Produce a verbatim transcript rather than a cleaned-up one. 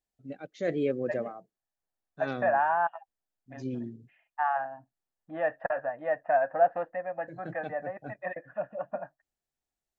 अपने अक्षर ही है वो जवाब। अक्षर, हाँ। हाँ जी। बिल्कुल। हाँ, ये अच्छा था, ये अच्छा था, थोड़ा सोचने पे मजबूर कर दिया था इसने मेरे को।